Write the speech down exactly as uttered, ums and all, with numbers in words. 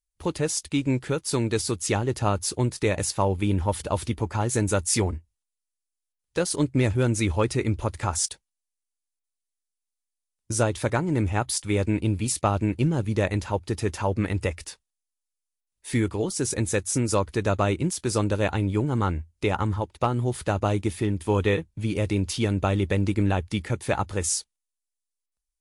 Protest gegen Kürzung des Sozialetats und der S V Wien hofft auf die Pokalsensation. Das und mehr hören Sie heute im Podcast. Seit vergangenem Herbst werden in Wiesbaden immer wieder enthauptete Tauben entdeckt. Für großes Entsetzen sorgte dabei insbesondere ein junger Mann, der am Hauptbahnhof dabei gefilmt wurde, wie er den Tieren bei lebendigem Leib die Köpfe abriss.